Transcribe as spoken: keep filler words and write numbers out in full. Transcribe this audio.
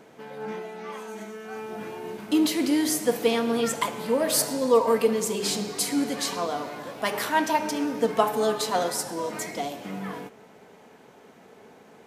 Introduce the families at your school or organization to the cello by contacting the Buffalo Cello School today.